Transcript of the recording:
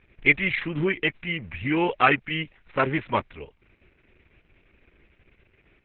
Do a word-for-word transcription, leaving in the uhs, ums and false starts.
এটি শুধুই একটি ভিওআইপি সার্ভিস মাত্র।